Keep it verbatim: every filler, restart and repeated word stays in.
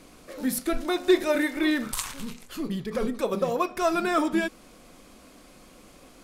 biscuit में तिकारी cream मीठे का लिंक का बतावत कालने होती है